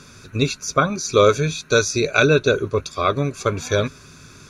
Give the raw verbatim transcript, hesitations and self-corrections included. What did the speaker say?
Nicht zwangsläufig, dass sie alle der Übertragung von Fern-